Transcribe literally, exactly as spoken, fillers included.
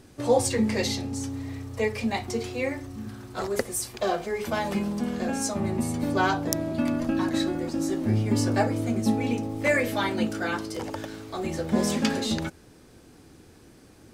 Upholstered cushions. They're connected here uh, with this uh, very finely uh, sewn in flap, and you can, actually there's a zipper here, so everything is really very finely crafted on these upholstered cushions.